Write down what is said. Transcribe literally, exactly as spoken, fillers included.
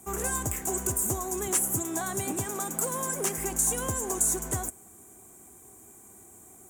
Будут волны с цунами. Не могу, не хочу, лучше того.